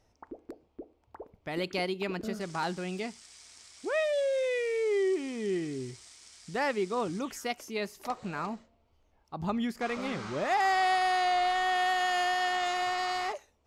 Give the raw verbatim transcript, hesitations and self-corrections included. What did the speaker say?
पहले कैरी के अच्छे से बाल धोएंगे। There we go, look sexy as fuck now। अब हम यूज करेंगे वे